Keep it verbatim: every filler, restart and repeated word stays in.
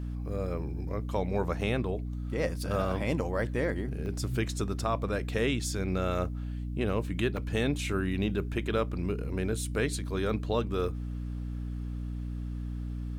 uh, I'd call it more of a handle. Yeah, it's a um, handle right there. You're... It's affixed to the top of that case, and uh, you know, if you get in a pinch or you need to pick it up and move, I mean, it's basically unplug the